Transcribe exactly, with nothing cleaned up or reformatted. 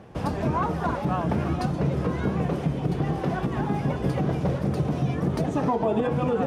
Essa companhia, pelo jeito...